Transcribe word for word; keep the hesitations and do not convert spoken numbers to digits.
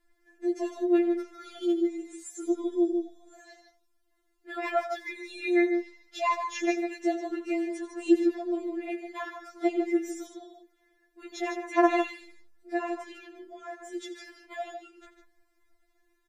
and over my soul. Now I will fear, capturing the devil again to leave him alone and not claim his soul, which at times, godly and wants such a good night.